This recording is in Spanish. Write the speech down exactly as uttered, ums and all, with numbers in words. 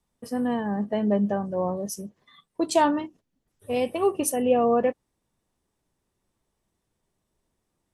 persona está inventando o algo así. Escúchame, eh, tengo que salir ahora.